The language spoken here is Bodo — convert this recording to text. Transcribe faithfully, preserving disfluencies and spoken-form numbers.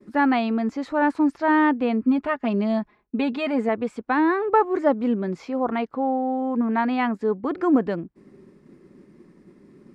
जानाय मोनसे सरासनस्रा डेन्टनि थाखायनो बे गेरेजा बेसेबांबा बुरजा बिल मोनसे हरनायखौ नुनानै आं जोबोद गोमोदों।